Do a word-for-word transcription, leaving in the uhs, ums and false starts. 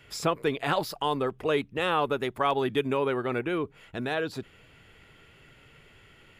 something else on their plate now that they probably didn't know they were going to do, and that is